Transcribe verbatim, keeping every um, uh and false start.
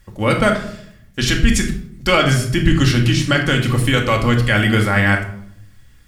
voltak, és egy picit, tudod, ez tipikus, hogy kicsit megtanítjuk a fiatalt, hogy kell igazán